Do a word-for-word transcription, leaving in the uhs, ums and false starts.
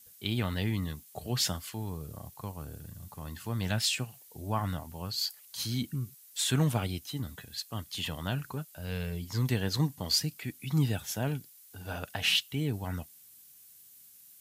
Et on a eu une grosse info euh, encore, euh, encore une fois, mais là sur Warner Bros. Qui, mm. selon Variety, donc c'est pas un petit journal, quoi, euh, ils ont des raisons de penser que Universal va acheter Warner